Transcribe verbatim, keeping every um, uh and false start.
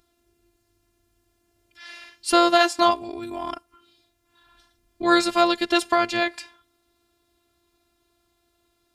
So that's not what we want. Whereas if I look at this project,